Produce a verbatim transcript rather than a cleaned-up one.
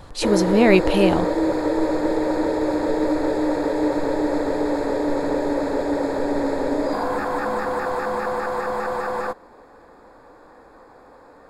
She was very pale.